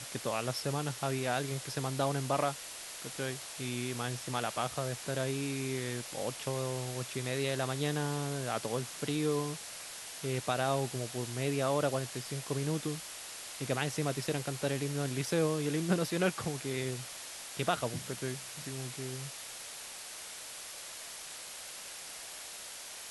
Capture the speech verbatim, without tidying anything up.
que todas las semanas había alguien que se mandaba una embarrada, ¿cachai? Y más encima la paja de estar ahí ocho, ocho y media de la mañana, a todo el frío, eh, parado como por media hora, cuarenta y cinco minutos, y que más encima te hicieran cantar el himno del liceo y el himno nacional, como que, que paja, pues, ¿cachai? Así como que...